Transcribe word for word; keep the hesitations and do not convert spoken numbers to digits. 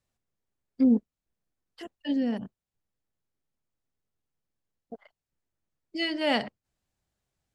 嗯，对对对对对。